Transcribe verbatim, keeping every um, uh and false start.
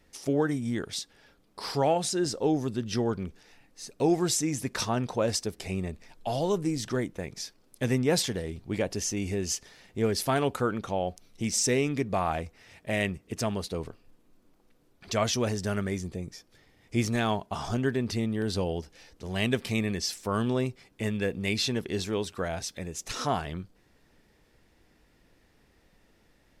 forty years, crosses over the Jordan, oversees the conquest of Canaan, all of these great things. And then yesterday we got to see his, you know, his final curtain call. He's saying goodbye, and it's almost over. Joshua has done amazing things. He's now one hundred ten years old. The land of Canaan is firmly in the nation of Israel's grasp, and it's time